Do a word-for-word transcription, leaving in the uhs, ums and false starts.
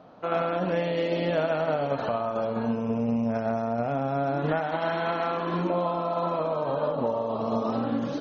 Phật.